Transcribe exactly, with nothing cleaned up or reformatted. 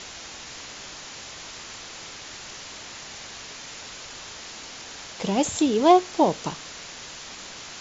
Красивая попа.